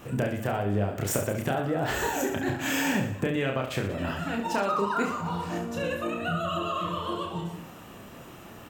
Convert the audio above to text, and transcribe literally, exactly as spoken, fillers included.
dall'Italia, prestata all'Italia, Daniela Barcellona. Ciao a tutti.